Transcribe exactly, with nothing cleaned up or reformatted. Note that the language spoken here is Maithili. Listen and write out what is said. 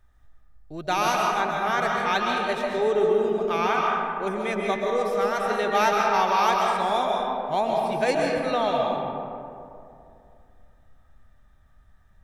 उदास अन्हार खाली स्टोर रूम आ ओहिमे ककरो साँस लेबाक आवाज सँ हम सिहरि उठलहुँ।